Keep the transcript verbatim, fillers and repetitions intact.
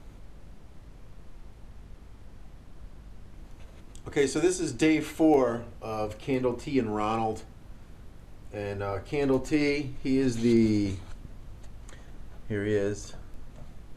Okay, so this is day four of Candle T and Ronald. And uh, Candle T, he is the, here he is,